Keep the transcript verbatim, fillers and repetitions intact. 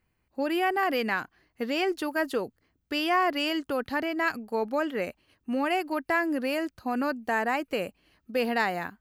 ᱦᱚᱨᱤᱭᱟᱱᱟ ᱨᱮᱱᱟᱜ ᱨᱮᱞ ᱡᱳᱜᱟᱡᱳᱜᱽ ᱯᱮᱭᱟ ᱨᱮᱞ ᱴᱚᱴᱷᱟ ᱨᱮᱱᱟᱜ ᱜᱚᱵᱚᱞ ᱨᱮ ᱢᱚᱬᱮ ᱜᱚᱴᱟᱝ ᱨᱮᱞ ᱛᱷᱚᱱᱚᱛ ᱫᱟᱨᱟᱭ ᱛᱮ ᱵᱮᱲᱦᱟᱭᱟ ᱾